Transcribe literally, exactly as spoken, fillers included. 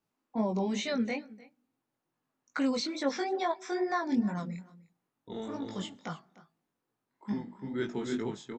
어, 너무 쉬운데? 그리고 심지어 훈녀, 훈남인가라며. 그럼 더 어, 쉽다. 그, 응. 그게 더 쉬워.